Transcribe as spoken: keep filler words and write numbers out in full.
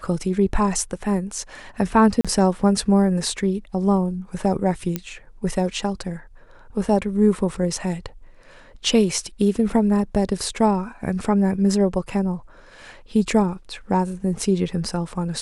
difficulty repassed the fence, and found himself once more in the street, alone, without refuge, without shelter, without a roof over his head. Chased even from that bed of straw and from that miserable kennel, he dropped rather than seated himself on a